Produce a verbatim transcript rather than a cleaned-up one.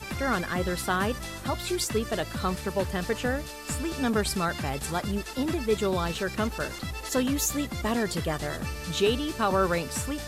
on either side helps you sleep at a comfortable temperature, Sleep Number smart beds let you individualize your comfort, so you sleep better together. J D Power ranks Sleep